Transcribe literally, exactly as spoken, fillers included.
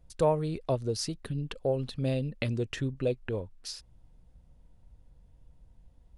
Story of the Second Old Man and the Two Black Dogs.